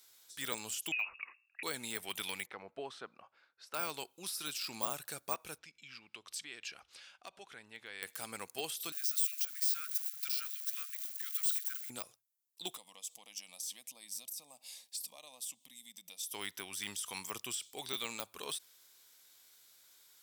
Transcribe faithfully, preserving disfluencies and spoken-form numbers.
spiralno stupo koje nije vodilo nikamo posebno, stajalo usred šumarka paprati i žutog cvijeća, a pokraj njega je kameno postolje za sunčani sat držalo glavni kompjutorski terminal. Lukavo raspoređena svjetla i zrcala stvarala su privid da stojite u zimskom vrtu s pogledom na prostor